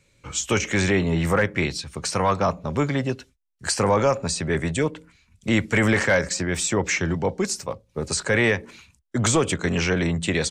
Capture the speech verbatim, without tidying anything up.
с точки зрения европейцев экстравагантно выглядит, экстравагантно себя ведет и привлекает к себе всеобщее любопытство, это скорее экзотика, нежели интерес.